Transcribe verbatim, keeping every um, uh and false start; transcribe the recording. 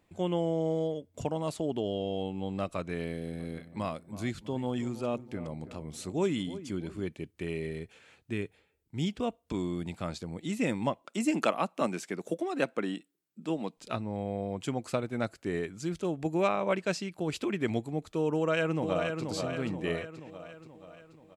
このコロナ騒動の中で、まあ、Zwift のユーザーっていうのはもう多分すごい勢いで増えてて、で、ミートアップに関しても以前、まあ、以前からあったんですけど、ここまでやっぱりどうも、あのー、注目されてなくて、Zwift 僕はわりかしこう一人で黙々とローラーやるのがちょっとしんどいんで、